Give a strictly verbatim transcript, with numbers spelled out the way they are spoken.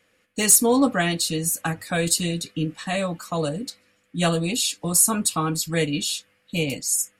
Their smaller branches are coated in pale-coloured, yellowish or sometimes reddish hairs.